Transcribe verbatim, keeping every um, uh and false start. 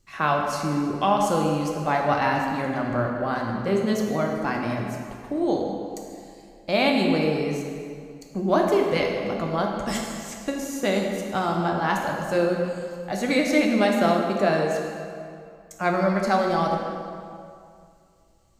how to also use the Bible as your number one business or finance tool. Anyways, what's it been? Like a month since um, my last episode. I should be ashamed of myself because I remember telling y'all